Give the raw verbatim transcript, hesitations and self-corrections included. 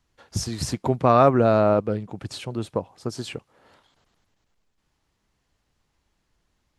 C'est c'est comparable à bah, une compétition de sport, ça c'est sûr.